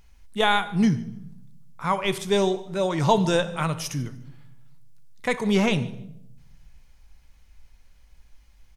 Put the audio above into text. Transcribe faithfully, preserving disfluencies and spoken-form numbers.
Ja, nu. Hou eventueel wel je handen aan het stuur. Kijk om je heen.